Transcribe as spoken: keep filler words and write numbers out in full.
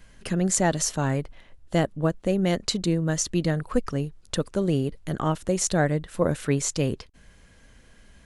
Becoming satisfied that what they meant to do must be done quickly, took the lead, and off they started for a free state.